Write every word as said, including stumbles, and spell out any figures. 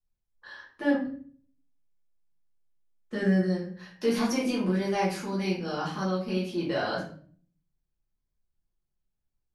对对对对对，他最近不是在出那个 Hello Kitty 的